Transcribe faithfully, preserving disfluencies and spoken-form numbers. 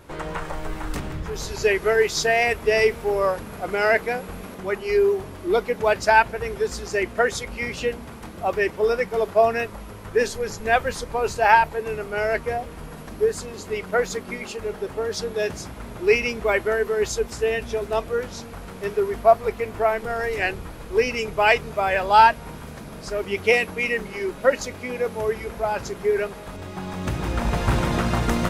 This is a very sad day for America. When you look at what's happening, this is a persecution of a political opponent. This was never supposed to happen in America. This is the persecution of the person that's leading by very, very substantial numbers in the Republican primary and leading Biden by a lot. So if you can't beat him, you persecute him or you prosecute him.